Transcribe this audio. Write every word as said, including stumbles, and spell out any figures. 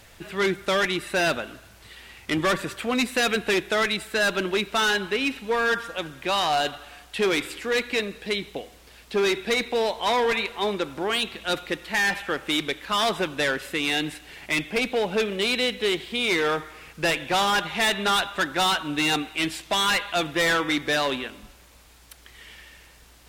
through thirty-seven. In verses twenty-seven through thirty-seven, we find these words of God to a stricken people, to a people already on the brink of catastrophe because of their sins, and people who needed to hear that God had not forgotten them in spite of their rebellion.